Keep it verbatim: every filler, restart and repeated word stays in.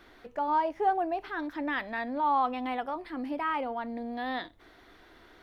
ก้อยเครื่องมันไม่พังขนาดนั้นหรอกยังไงเราก็ต้องทำให้ได้เดี๋ยววันนึงอะ